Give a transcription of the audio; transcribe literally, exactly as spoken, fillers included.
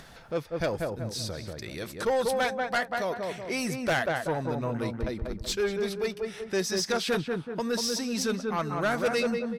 of health, health and safety. Of course, Matt Babcock is back from the non-league paper too this week. There's discussion on the season unravelling,